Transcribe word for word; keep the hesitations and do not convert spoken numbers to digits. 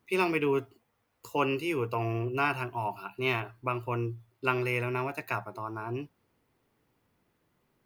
พี่ลองไปดูคนที่อยู่ตรงหน้าทางออกอะเนี่ยบางคนลังเลแล้วนะว่าจะกลับอะตอนนั้น